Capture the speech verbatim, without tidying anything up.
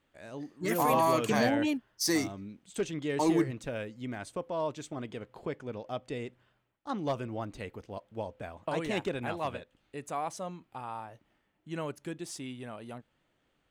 Uh, yeah, oh, okay. Good morning. See, um, switching gears here would... into UMass football. Just want to give a quick little update. I'm loving One Take with Lo- Walt Bell. Oh, I can't yeah. get enough I love of it. it. It's awesome. Uh, you know, it's good to see, you know, a young